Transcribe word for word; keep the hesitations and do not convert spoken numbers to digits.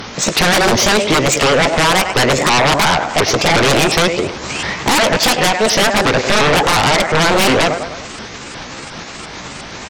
Security himself never steal that product, but it's all about for security and safety. All right, well, check that yourself. I'm going to fill out the article on you.